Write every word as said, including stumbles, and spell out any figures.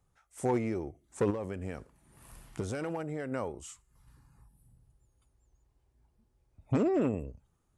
for you for loving him? Does anyone here knows? Hmm.